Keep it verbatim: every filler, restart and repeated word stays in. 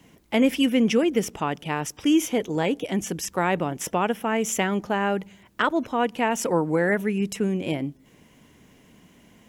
And if you've enjoyed this podcast, please hit like and subscribe on Spotify, SoundCloud, Apple Podcasts, or wherever you tune in.